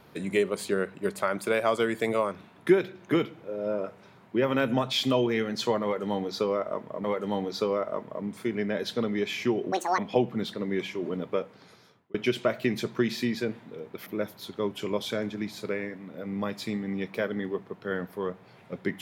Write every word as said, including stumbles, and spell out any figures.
You gave us your, your time today. How's everything going? Good, good. Uh, we haven't had much snow here in Toronto at the moment, so I, I know at the moment. So I, I'm feeling that it's going to be a short winter. I'm hoping it's going to be a short winter, but we're just back into pre-season. Uh, the left to go to Los Angeles today, and, and my team in the academy, we're preparing for a, a big